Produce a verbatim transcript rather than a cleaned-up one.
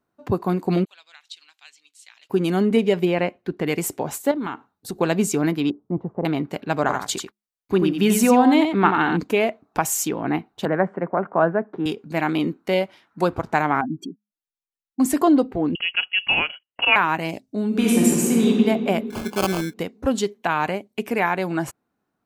puoi con- comunque lavorarci in una fase iniziale. Quindi non devi avere tutte le risposte, ma su quella visione devi necessariamente lavorarci. Quindi, Quindi visione, visione, ma anche passione, cioè deve essere qualcosa che veramente vuoi portare avanti. Un secondo punto, creare un business sostenibile è sicuramente progettare e creare una